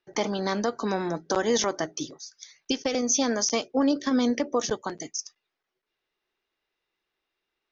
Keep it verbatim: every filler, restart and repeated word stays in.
terminando como motores rotativos, diferenciándose únicamente por su contexto.